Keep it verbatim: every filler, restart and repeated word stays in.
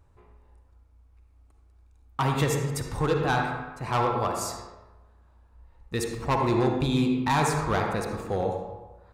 I just need to put it back to how it was. This probably won't be as correct as before,